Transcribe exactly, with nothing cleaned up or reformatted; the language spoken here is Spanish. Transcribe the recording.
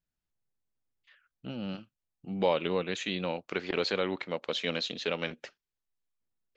Mm, vale, vale, sí, no, prefiero hacer algo que me apasione, sinceramente.